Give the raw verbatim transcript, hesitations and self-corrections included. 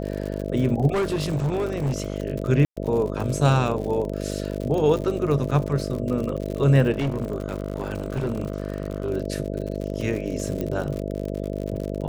이 몸을 주신 부모님이 제일 그립고 감사하고 뭐 어떤 거로도 갚을 수 없는 은혜를 입은 것 같고 하는 그런 그 추- 기억이 있습니다.